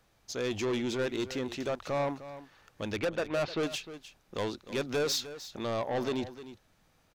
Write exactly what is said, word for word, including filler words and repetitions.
say joe user at A T and T dot com. When they get that message, they'll get this, and uh, all they need